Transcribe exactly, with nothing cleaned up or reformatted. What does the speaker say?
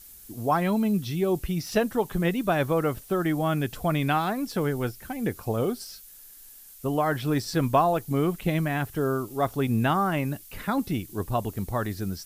Wyoming G O P Central Committee by a vote of thirty-one to twenty-nine, so it was kind of close. The largely symbolic move came after roughly nine county Republican parties in the